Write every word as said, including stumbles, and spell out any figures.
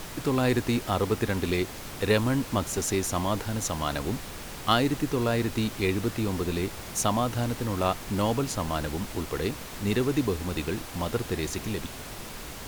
ആയിരത്തി തൊള്ളായിരത്തി അറുപത്തിരണ്ടിലെ രമൺ മഗ്സസെ സമാധാന സമ്മാനവും ആയിരത്തി തൊള്ളായിരത്തി എഴുപത്തിയൊമ്പതിലെ സമാധാനത്തിനുള്ള നോബൽ സമ്മാനവും ഉൾപ്പെടെ നിരവധി ബഹുമതികൾ മദർ തെരേസയ്ക്ക് ലഭിച്ചു.